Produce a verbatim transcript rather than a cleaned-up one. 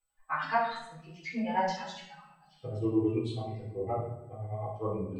анхаарах хэрэгтэй. Дэлгэхэн яриаж харж байх. За зөв зөв санал тавьгаа. Одоо